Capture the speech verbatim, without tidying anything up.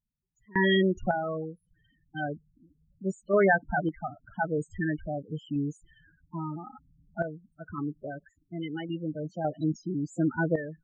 ten, twelve, uh, the story arc probably co- covers ten or twelve issues uh, of a comic book, and it might even branch out into some other